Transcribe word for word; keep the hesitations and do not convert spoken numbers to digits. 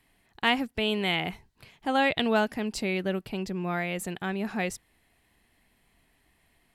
I have been there. Hello and welcome to Little Kingdom Warriors, and I'm your host,